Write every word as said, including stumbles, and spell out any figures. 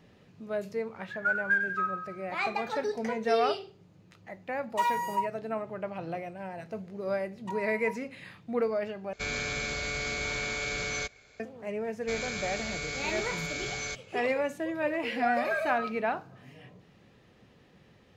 Birthday আসা মানে আমাদের জীবন থেকে একটা বছর কমে যাওয়া, একটা বছর কমে যাওয়া, তার জন্য আমার কোনটা ভালো লাগে না। আর এত বুড়ো হয়ে বুড়ো হয়ে গেছি, বুড়ো বয়সের পর অ্যানিভার্সারি এটা ব্যাড হ্যাবিট। অ্যানিভার্সারি মানে হ্যাঁ সালগিরা,